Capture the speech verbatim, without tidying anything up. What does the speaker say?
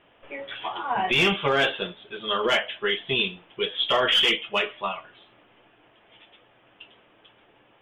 Your quad. The inflorescence is an erect raceme with star-shaped white flowers.